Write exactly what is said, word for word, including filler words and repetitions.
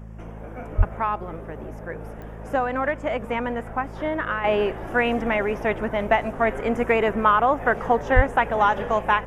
a problem for these groups. So in order to examine this question, I framed my research within Betancourt's integrative model for culture, psychological factors,